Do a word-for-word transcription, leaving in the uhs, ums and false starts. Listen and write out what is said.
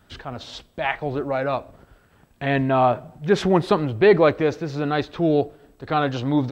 Just kind of spackles it right up. And uh, just when something's big like this, this is a nice tool to kind of just move